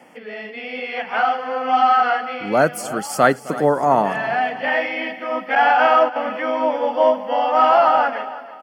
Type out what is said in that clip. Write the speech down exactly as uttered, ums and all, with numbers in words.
Let's recite the Quran.